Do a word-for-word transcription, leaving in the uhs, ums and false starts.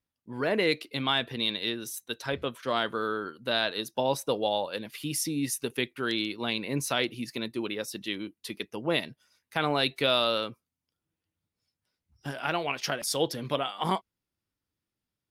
Reddick, in my opinion, is the type of driver that is balls to the wall. And if he sees the victory lane in sight, he's going to do what he has to do to get the win. Kind of like, uh, I don't want to try to insult him, but uh,